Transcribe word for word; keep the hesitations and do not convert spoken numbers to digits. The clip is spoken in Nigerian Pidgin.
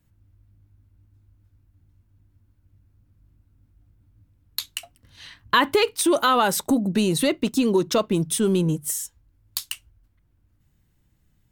I take two hours cook beans wey pikin go chop in two minutes.